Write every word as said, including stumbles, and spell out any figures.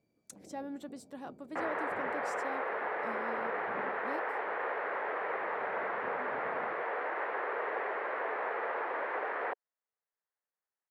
chciałabym, żebyś trochę opowiedział o tym w kontekście, yy, jak